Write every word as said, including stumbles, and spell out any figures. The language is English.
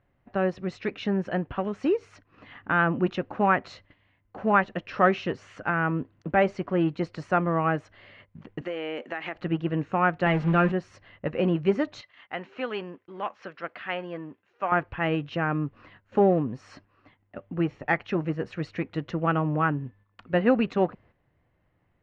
those restrictions and policies, um, which are quite quite atrocious. Um, basically, just to summarise, they they have to be given five days notice of any visit and fill in lots of draconian five-page um, forms with actual visits restricted to one-on-one. But he'll be talking